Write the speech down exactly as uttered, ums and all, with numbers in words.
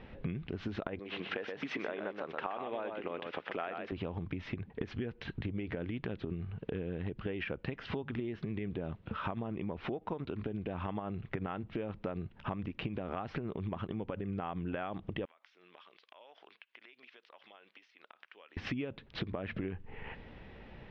Das ist eigentlich ein Fest, ein bisschen erinnert an Karneval, die Leute verkleiden sich auch ein bisschen. Es wird die Megalit, also ein äh, hebräischer Text vorgelesen, in dem der Haman immer vorkommt, und wenn der Haman genannt wird, dann haben die Kinder Rasseln und machen immer bei dem Namen Lärm, und die Erwachsenen machen es auch, und gelegentlich wird es auch mal ein bisschen aktualisiert, zum Beispiel